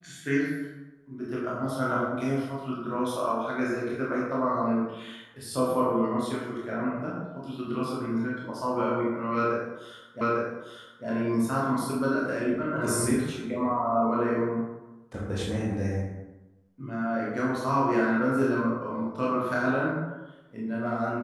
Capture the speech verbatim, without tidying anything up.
الصيف بتبقى مثلًا جاية في فترة دراسة أو حاجة زي كده، بعيد طبعًا عن ال السفر والمصيف والكلام ده، فترة الدراسة بالنسبة لي بتبقى صعبة أوي، أنا بادئ بادئ يعني من ساعة ما الصيف بدأ تقريبًا أنا ما الصيف نزلتش الجامعة ولا يوم. طب ده اشمعنى ده يعني؟ ما الجو صعب، يعني أنا بانزل لمّا أبقى مضطر فعلًا إن أنا